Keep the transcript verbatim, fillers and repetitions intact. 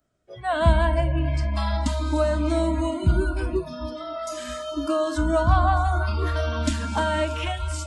Night, when the world goes wrong, I can